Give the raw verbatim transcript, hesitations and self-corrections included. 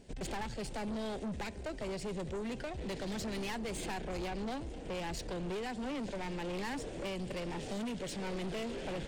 Estaba gestando un pacto que ayer se hizo público de cómo se venía desarrollando eh, a escondidas, ¿no? Y entre bambalinas, entre Amazon y personalmente Pérez